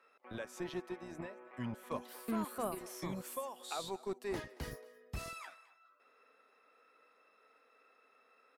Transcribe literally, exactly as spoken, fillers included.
La C G T Disney, une force. Une force. Une force. À vos côtés.